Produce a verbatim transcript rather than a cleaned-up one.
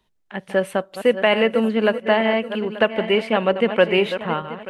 अच्छा, सबसे पहले तो मुझे लगता है कि उत्तर प्रदेश या मध्य प्रदेश था।